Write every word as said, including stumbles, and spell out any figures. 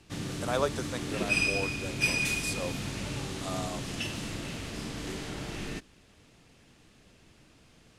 And I like to think that I'm more than most. So, um,